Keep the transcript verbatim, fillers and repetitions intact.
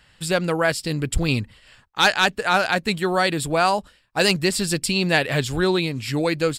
them the rest in between. I I, I think you're right as well. I think this is a team that has really enjoyed those